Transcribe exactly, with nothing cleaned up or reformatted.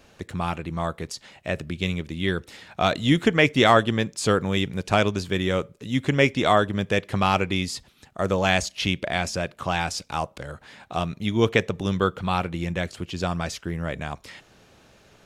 the commodity markets at the beginning of the year. Uh, you could make the argument, certainly in the title of this video, you could make the argument that commodities are the last cheap asset class out there. Um, you look at the Bloomberg Commodity Index, which is on my screen right now.